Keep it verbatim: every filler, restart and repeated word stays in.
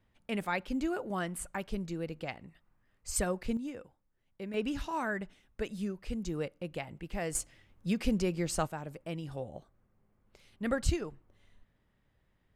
And if I can do it once, I can do it again. So can you. It may be hard, but you can do it again because you can dig yourself out of any hole. Number two,